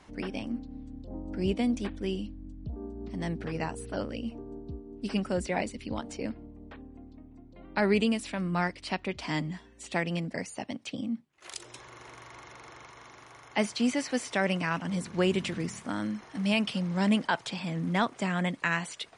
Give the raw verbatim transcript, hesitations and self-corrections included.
breathing. Breathe in deeply and then breathe out slowly. You can close your eyes if you want to. Our reading is from Mark chapter ten, starting in verse seventeen. As Jesus was starting out on his way to Jerusalem, a man came running up to him, knelt down, and asked,